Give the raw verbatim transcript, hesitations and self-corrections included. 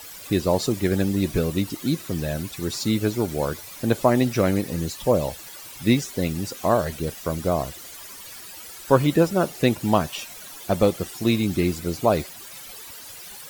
He has also given him the ability to eat from them, to receive his reward, and to find enjoyment in his toil. These things are a gift from God. For he does not think much about the fleeting days of his life,